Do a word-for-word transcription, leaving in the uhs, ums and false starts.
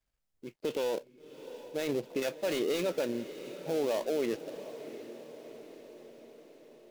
行くことないんですけど、やっぱり映画館に行く方が多いですか？